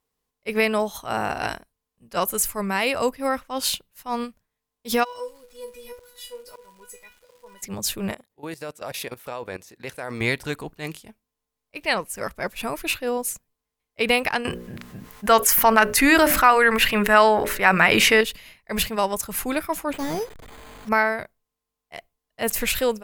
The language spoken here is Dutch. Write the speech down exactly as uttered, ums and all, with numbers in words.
Ik weet nog uh, dat het voor mij ook heel erg was van... Weet je wel, oh, die en die heb ik gezoend. Oh, dan moet ik eigenlijk ook wel met iemand zoenen. Hoe is dat als je een vrouw bent? Ligt daar meer druk op, denk je? Ik denk dat het heel erg per persoon verschilt. Ik denk aan dat van nature vrouwen er misschien wel... Of ja, meisjes er misschien wel wat gevoeliger voor zijn. Maar het verschilt